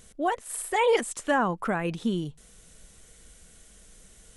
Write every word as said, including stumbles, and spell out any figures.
"What sayest thou?" cried he.